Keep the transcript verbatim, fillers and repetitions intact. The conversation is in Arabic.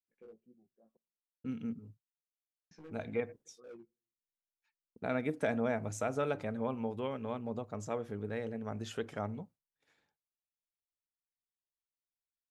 كراكيب وبتاع. إمم، إمم، إمم. لأ جامد. لأ أنا جِبت أنواع، بس عايز أقول لك يعني هو الموضوع إن هو الموضوع كان صعب في البداية لإني ما عنديش فكرة عنه.